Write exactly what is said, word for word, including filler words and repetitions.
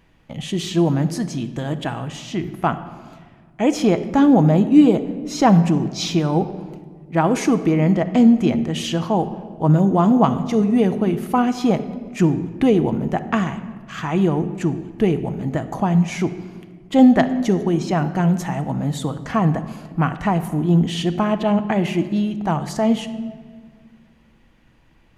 是使我们自己得着释放。而且当我们越向主求饶恕别人的恩典的时候，我们往往就越会发现主对我们的爱，还有主对我们的宽恕。真的就会像刚才我们所看的马太福音十八章二十一到三十